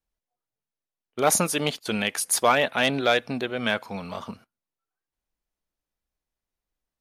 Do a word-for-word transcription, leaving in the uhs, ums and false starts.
Lassen Sie mich zunächst zwei einleitende Bemerkungen machen.